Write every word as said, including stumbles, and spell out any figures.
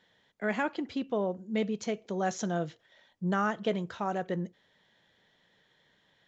or how can people maybe take the lesson of not getting caught up in